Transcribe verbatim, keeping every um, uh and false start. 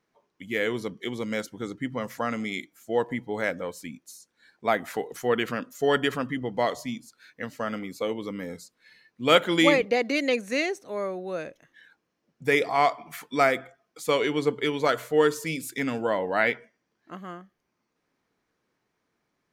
Yeah, it was a it was a mess because the people in front of me, four people had those seats. Like four, four different four different people bought seats in front of me, so it was a mess. Luckily, wait, that didn't exist or what? They all like so it was a it was like four seats in a row, right? Uh huh.